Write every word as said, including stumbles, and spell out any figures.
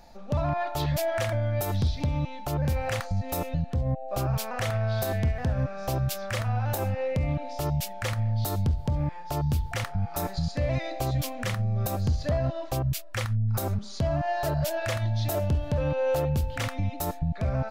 Watch her as she passes by. I say to myself, I'm such a lucky guy.